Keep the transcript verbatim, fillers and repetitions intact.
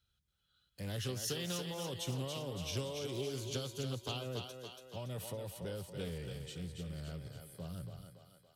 And I shall say no more. Tomorrow, Joy is just in the pirate on her fourth birthday, and she's gonna have fun.